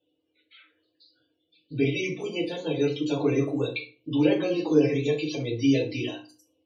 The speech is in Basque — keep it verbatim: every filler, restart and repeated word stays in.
Bere ipuinetan agertutako lekuak Durangaldeko herriak eta mendiak dira.